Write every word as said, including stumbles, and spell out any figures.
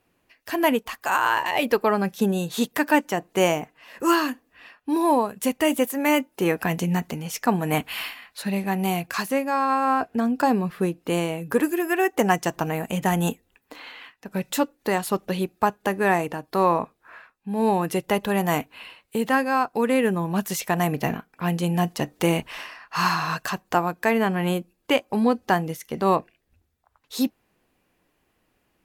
かなり高いところの木に引っかかっちゃって、うわ、もう絶対絶命っていう感じになってね、しかもね、それがね、風が何回も吹いて、ぐるぐるぐるってなっちゃったのよ、枝に。だからちょっとやそっと引っ張ったぐらいだと、もう絶対取れない。枝が折れるのを待つしかないみたいな感じになっちゃって、はぁ、買ったばっかりなのにって思ったんですけど、引っ